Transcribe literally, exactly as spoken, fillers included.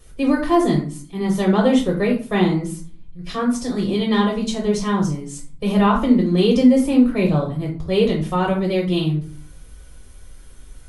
They were cousins, and as their mothers were great friends, and constantly in and out of each other's houses, they had often been laid in the same cradle and had played and fought over their game.